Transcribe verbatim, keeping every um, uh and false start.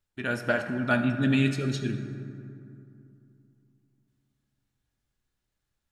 Biraz belki buradan izlemeye çalışırım.